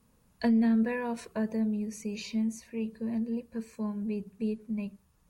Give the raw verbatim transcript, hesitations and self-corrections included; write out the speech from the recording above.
A number of other musicians frequently perform with Beatnik.